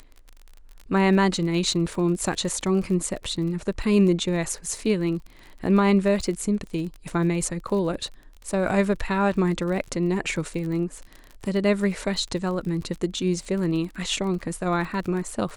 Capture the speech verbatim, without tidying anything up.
My imagination formed such a strong conception of the pain the Jewess was feeling, and my inverted sympathy, if I may so call it, so overpowered my direct and natural feelings, that at every fresh development of the Jew's villainy I shrunk as though I had myself